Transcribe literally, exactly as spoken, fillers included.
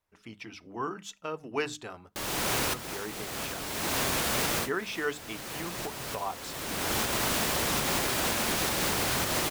It features words of wisdom from Gary Vaynerchuk. Gary shares a few important thoughts